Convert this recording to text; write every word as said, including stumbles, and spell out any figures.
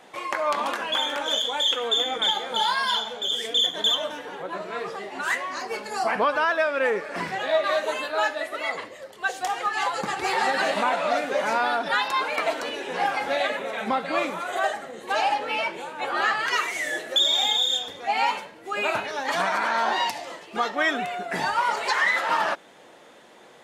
Vos dale, hombre. McQueen. McQueen.